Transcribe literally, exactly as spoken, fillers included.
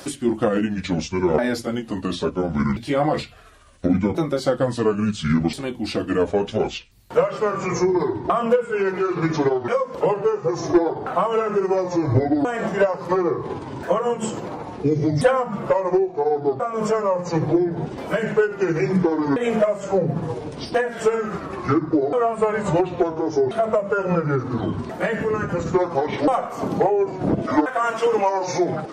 Սպյուրքայերի միջոցները Հայաստանի տնտեսական վերլուծի համար Հույդա տնտեսական ծրագրից ևս մեկ ուշագրաֆատված Դաշնակցությունը հանդես է եկել մի ծրագրով, որտեղ հստակ ամենագրված են բոլոր այն թիրախները, որոնց ուղղությամբ տարվող քաղաքականության արդյունքում մենք պետք է հինգ տարիների ընթացքում ստեղծել երկու հազարից ոչ պակաս աշխատատեղներ երկրում։ Մենք ունենք հստակ հաշվառ, որ յուրաքանչյուր մարզում